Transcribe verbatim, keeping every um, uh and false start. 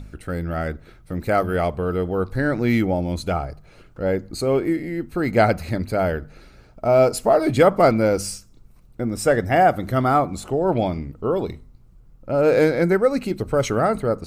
train ride from Calgary, Alberta, where apparently you almost died, right? So you're pretty goddamn tired. Uh, Sparta jump on this in the second half and come out and score one early. Uh, and, and they really keep the pressure on throughout the